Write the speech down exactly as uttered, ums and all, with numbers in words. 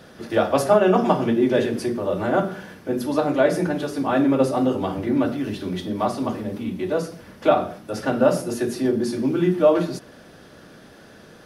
Ja, was kann man denn noch machen mit e gleich mc Quadrat? Naja, wenn zwei Sachen gleich sind, kann ich aus dem einen immer das andere machen. Gehen wir mal die Richtung. Ich nehme Masse, mache Energie. Geht das? Klar, das kann das. Das ist jetzt hier ein bisschen unbeliebt, glaube ich. Das